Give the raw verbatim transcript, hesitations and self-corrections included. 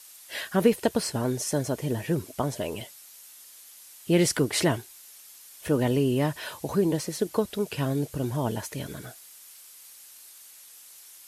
Han viftar på svansen så att hela rumpan svänger. Är det skuggslam? Frågar Lea och skyndar sig så gott hon kan på de hala stenarna.